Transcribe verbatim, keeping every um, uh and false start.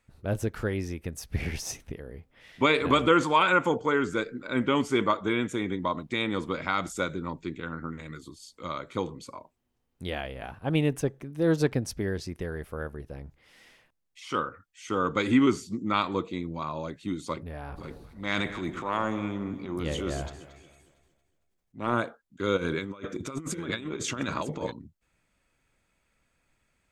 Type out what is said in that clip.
That's a crazy conspiracy theory. But yeah. but there's a lot of N F L players that and don't say about they didn't say anything about McDaniels, but have said they don't think Aaron Hernandez was uh, killed himself. Yeah, yeah. I mean, it's a there's a conspiracy theory for everything. Sure, sure, but he was not looking well. Like he was like yeah. like manically crying. It was yeah, just yeah. not good, and like it doesn't seem like anybody's trying to help him.